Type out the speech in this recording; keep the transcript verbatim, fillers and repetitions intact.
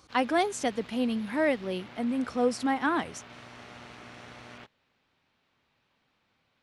I glanced at the painting hurriedly and then closed my eyes.